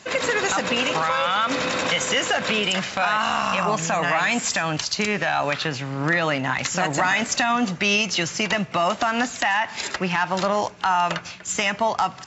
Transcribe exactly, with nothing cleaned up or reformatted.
Consider this a, a beading foot? This is a beading foot. Oh, it will sew nice. rhinestones too, though, which is really nice. So That's rhinestones, beads, you'll see them both on the set. We have a little um, sample of